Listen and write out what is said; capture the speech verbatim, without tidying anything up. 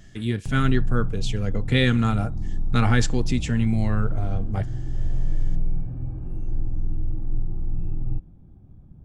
You had found your purpose. You're like, okay, I'm not a not a high school teacher anymore. Uh, my